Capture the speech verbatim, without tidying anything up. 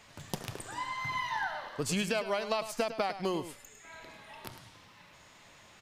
Let's use that right-left step back move.